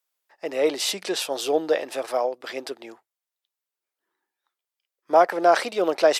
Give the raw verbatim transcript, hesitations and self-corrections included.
en de hele cyclus van zonde en verval begint opnieuw. Maken we na Gideon een klein